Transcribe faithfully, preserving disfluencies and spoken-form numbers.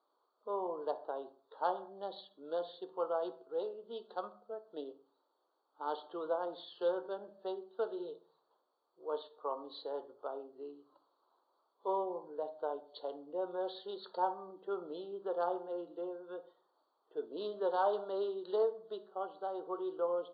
Oh, let thy kindness merciful, I pray thee, comfort me, as to thy servant faithfully was promised by thee. Oh, let thy tender mercies come to me, that I may live, to me that I may live, because thy holy laws